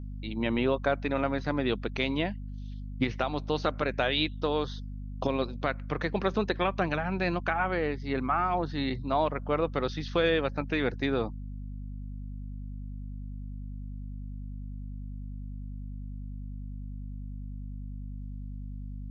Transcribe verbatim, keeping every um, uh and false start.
y mi amigo acá tenía una mesa medio pequeña y estábamos todos apretaditos con los... pa- ¿Por qué compraste un teclado tan grande? No cabes, y el mouse, y no recuerdo, pero sí fue bastante divertido.